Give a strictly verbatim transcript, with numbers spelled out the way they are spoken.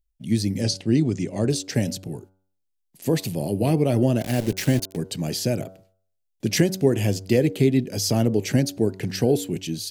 using S three with the Artist Transport. First of all, why would I want to add the transport to my setup? The transport has dedicated assignable transport control switches